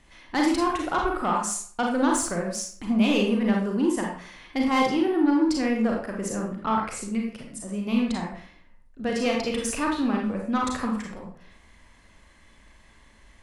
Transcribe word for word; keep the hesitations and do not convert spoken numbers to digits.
And he talked of Uppercross, of the Musgroves, nay, even of Louisa, and had even a momentary look of his own arch significance as he named her, but yet it was Captain Wentworth not comfortable,